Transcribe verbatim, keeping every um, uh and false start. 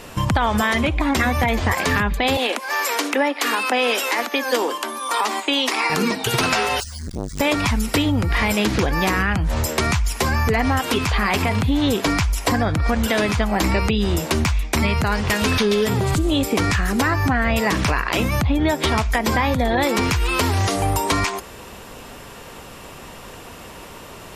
ต่อมาด้วยการเอาใจใส่คาเฟ่ด้วยคาเฟ่ Attitude Coffee Camp คาเฟ่แคมปิ้งภายในสวนยางและมาปิดท้ายกันที่ถนนคนเดินจังหวัดกระบี่ในตอนกลางคืนที่มีสินค้ามากมายหลากหลายให้เลือกช็อปกันได้เลย